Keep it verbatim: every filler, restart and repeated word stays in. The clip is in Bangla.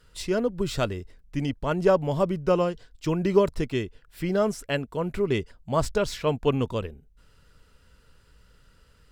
ছিয়ানব্বই সালে, তিনি পঞ্জাব মহাবিদ্যালয়, চণ্ডীগড় থেকে ফিন্যান্স অ্যান্ড কন্ট্রোলে মাস্টার্স সম্পন্ন করেন।